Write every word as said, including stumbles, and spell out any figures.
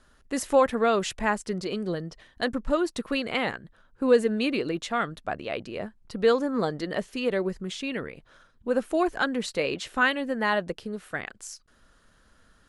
This Forteroche passed into England and proposed to Queen Anne, who was immediately charmed by the idea, to build in London a theatre with machinery, with a fourth understage finer than that of the King of France.